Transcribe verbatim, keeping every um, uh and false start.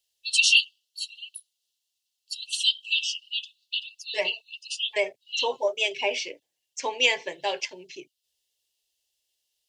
尤其是从从粉开始的那种那种做法，就是对，从和面开始，从面粉到成品。